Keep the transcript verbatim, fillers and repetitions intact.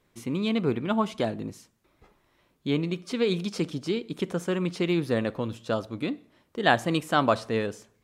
Senin yeni bölümüne hoş geldiniz. Yenilikçi ve ilgi çekici iki tasarım içeriği üzerine konuşacağız bugün. Dilersen ilk sen başla Yağız.